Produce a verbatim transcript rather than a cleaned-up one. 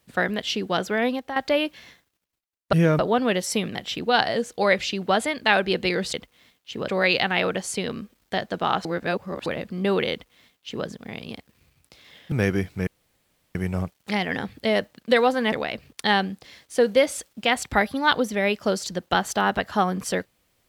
confirm that she was wearing it that day. But, yeah. but one would assume that she was, or if she wasn't, that would be a bigger she was story, and I would assume that the boss would have noted she wasn't wearing it. Maybe, maybe, maybe not. I don't know. It, there wasn't another way. Um, so this guest parking lot was very close to the bus stop at Collins Circle